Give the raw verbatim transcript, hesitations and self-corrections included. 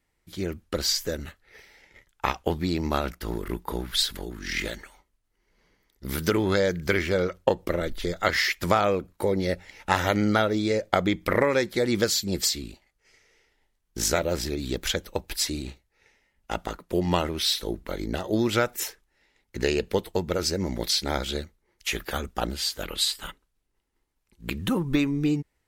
Díl prsten a objímal tou rukou svou ženu. V druhé držel opratě a štval koně a hnal je, aby proletěli vesnicí. Zarazil je před obcí a pak pomalu stoupali na úřad, kde je pod obrazem mocnáře čekal pan starosta. Kdo by mi